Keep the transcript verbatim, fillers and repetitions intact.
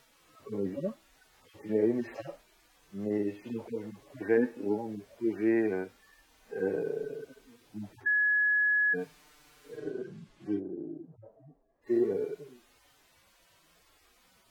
J'ai aimé ça, mais sur le projet, c'est vraiment mon projet euh, euh, euh, de, c'est, euh,